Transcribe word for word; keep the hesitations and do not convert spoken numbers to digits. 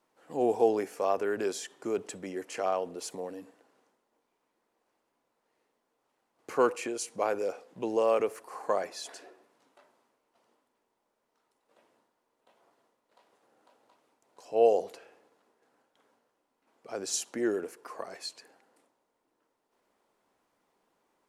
Oh, Holy Father, it is good to be your child this morning. Purchased by the blood of Christ. Called by the Spirit of Christ.